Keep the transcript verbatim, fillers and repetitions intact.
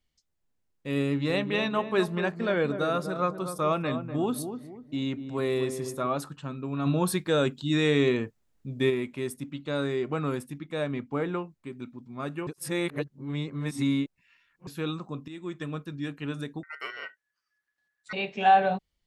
Eh, bien, bien, no, pues mira que la verdad hace rato estaba en el bus y pues estaba escuchando una música de aquí de, de que es típica de, bueno, es típica de mi pueblo, que es del Putumayo. Sé, mi, me, si estoy hablando contigo y tengo entendido que eres de Cúcuta. Sí, claro.